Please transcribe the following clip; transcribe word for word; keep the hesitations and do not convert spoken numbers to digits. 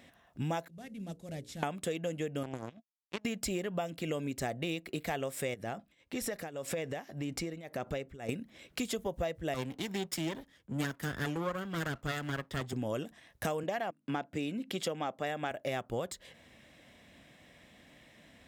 Mak badi ma koracham to idonjo dono. Idhi tir bang' kilomita adek ikalo fedha. Kisekalo fedha dhi tir nyaka pipeline. Kichopo pipeline idhi tir nyaka aluora mar apaya mar Taj Mall. Kaw ndara mapiny kichomo apaya mar airport.